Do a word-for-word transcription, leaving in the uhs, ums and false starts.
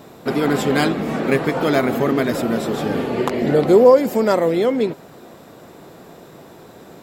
Partido Nacional respecto a la reforma de la Seguridad Social. Lo que hubo hoy fue una reunión